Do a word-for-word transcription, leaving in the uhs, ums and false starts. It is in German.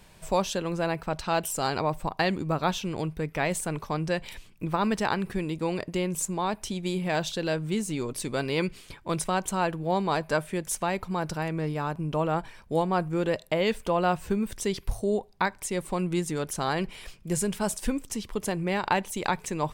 Vorstellung seiner Quartalszahlen aber vor allem überraschen und begeistern konnte, war mit der Ankündigung, den Smart-T V-Hersteller Vizio zu übernehmen. Und zwar zahlt Walmart dafür zwei Komma drei Milliarden Dollar. Walmart würde elf Komma fünfzig Dollar pro Aktie von Vizio zahlen. Das sind fast fünfzig Prozent mehr, als die Aktie noch